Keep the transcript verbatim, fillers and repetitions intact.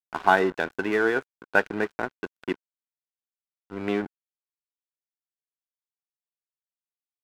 a high density area, if that can make sense. To keep, I mean,